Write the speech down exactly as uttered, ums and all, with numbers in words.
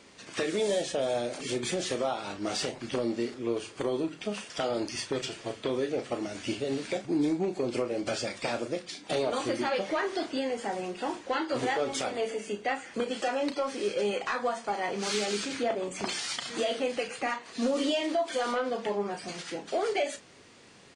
Termina esa revisión, se va a almacén, donde los productos estaban dispuestos por todo ello en forma antigénica, ningún control en base a Cardex. No absoluto. Se sabe cuánto tienes adentro, cuántos realmente necesitas, medicamentos, eh, aguas para hemodiálisis y adherencia. Y hay gente que está muriendo clamando por una solución. Un des